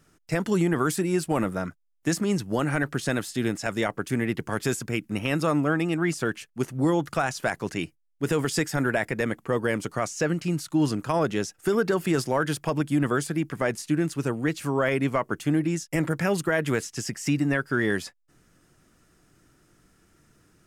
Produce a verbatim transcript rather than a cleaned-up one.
Temple University is one of them. This means one hundred percent of students have the opportunity to participate in hands-on learning and research with world-class faculty. With over six hundred academic programs across seventeen schools and colleges, Philadelphia's largest public university provides students with a rich variety of opportunities and propels graduates to succeed in their careers.